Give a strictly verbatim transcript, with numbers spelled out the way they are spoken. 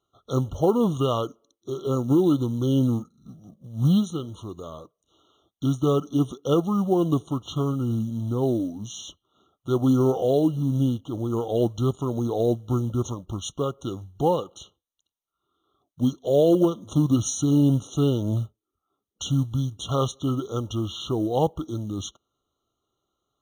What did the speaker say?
And part of that, and really the main reason for that, is that if everyone in the fraternity knows that we are all unique and we are all different, we all bring different perspective, but we all went through the same thing to be tested and to show up in this